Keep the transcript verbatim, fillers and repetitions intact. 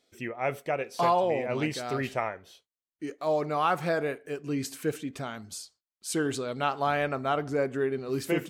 with you. I've got it sent oh, to me at least gosh. three times. Oh, no, I've had it at least fifty times. Seriously, I'm not lying. I'm not exaggerating. At least fifty,